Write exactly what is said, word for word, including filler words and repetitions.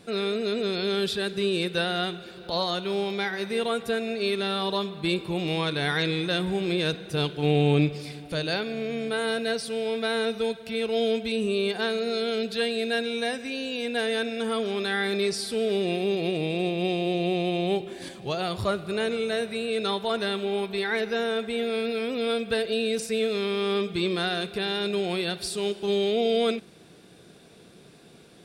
شديدا قالوا معذرة إلى ربكم ولعلهم يتقون فلما نسوا ما ذكروا به أنجينا الذين ينهون عن السوء وأخذنا الذين ظلموا بعذاب بئيس بما كانوا يفسقون